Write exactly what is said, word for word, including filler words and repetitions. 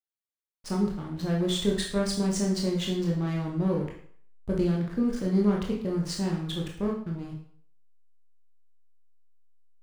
Sometimes I wish to express my sensations in my own mode, but the uncouth and inarticulate sounds which broke from me